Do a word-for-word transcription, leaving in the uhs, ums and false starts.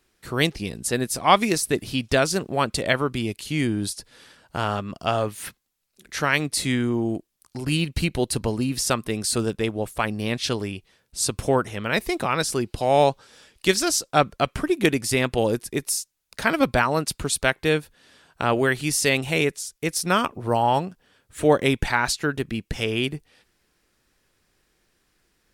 Corinthians. And it's obvious that he doesn't want to ever be accused um, of trying to lead people to believe something so that they will financially support him. And I think, honestly, Paul gives us a, a pretty good example. It's it's kind of a balanced perspective uh, where he's saying, hey, it's it's not wrong for a pastor to be paid